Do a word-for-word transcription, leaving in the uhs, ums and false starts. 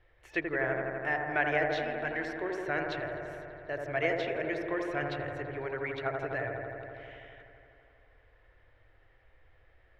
Instagram at mariachi underscore Sanchez. That's mariachi underscore Sanchez if you want to reach out to them.